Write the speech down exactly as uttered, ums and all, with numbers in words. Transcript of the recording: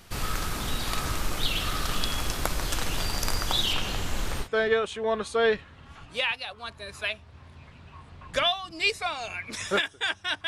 Anything else you want to say? Yeah, I got one thing to say. Go Nissan!